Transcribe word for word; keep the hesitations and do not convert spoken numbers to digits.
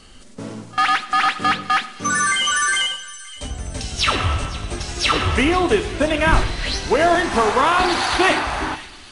The field is thinning out. We're into round six.